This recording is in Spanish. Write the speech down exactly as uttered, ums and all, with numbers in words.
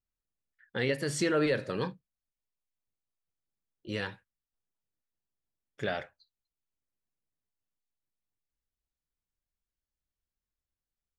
Ahí está el cielo abierto, ¿no? Ya, claro.